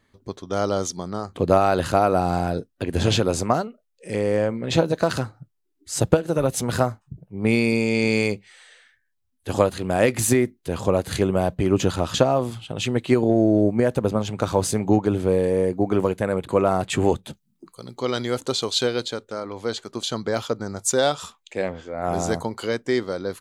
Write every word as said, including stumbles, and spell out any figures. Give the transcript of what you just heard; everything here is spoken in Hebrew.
פה תודה על ההזמנה. תודה לך על ההקדשה של הזמן. אני אשאל את זה ככה, ספר קצת על עצמך, מי... אתה יכול להתחיל מהאקזיט, אתה יכול להתחיל מהפעילות שלך עכשיו, שאנשים יכירו מי אתה בזמן שהם ככה עושים גוגל, וגוגל כבר ייתן להם את כל התשובות. קודם כל אני אוהב את השרשרת שאתה לובש, כתוב שם ביחד ננצח, כן, זה... וזה קונקרטי, והלב